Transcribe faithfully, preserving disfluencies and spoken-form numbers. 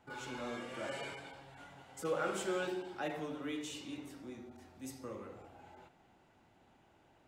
professional driver. So I'm sure I could reach it with this program.